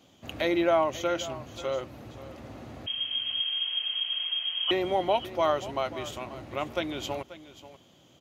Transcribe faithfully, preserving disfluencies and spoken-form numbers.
eighty dollar session, so any more multipliers might be something, but I'm thinking it's only